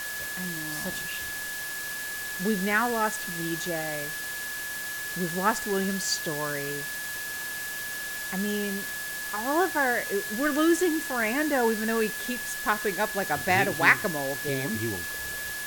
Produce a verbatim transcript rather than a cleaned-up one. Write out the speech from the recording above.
I know. Such a shame. We've now lost V J. We've lost William's story. I mean, all of our... We're losing Ferrando, even though he keeps popping up like a bad he, whack-a-mole game. He, he won't go away.